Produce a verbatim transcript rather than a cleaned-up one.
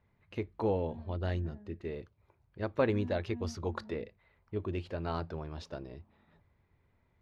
結構話題になってて、やっぱり見たら結構すごくて、よくできたなって思いましたね。